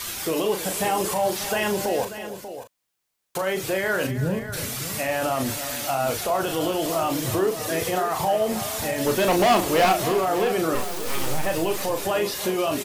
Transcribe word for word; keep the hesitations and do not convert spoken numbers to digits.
to a little town called Stanthorpe. Prayed there and and um, uh, started a little um, group in our home, and within a month we outgrew our living room. I had to look for a place to um,